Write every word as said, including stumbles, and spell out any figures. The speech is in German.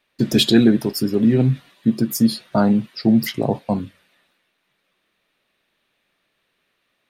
Um diese Stelle wieder zu isolieren, bietet sich ein Schrumpfschlauch an.